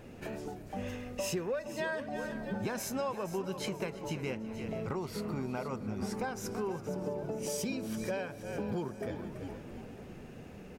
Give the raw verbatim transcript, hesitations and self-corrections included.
Сегодня я снова буду читать тебе русскую народную сказку «Сивка-бурка».